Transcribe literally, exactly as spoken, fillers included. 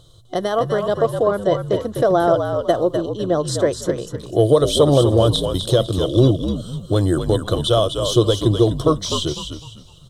And that'll bring up a form that they can fill out that will be emailed straight to me. Well, what if someone wants to be kept in the loop when your book comes out so they can go purchase it?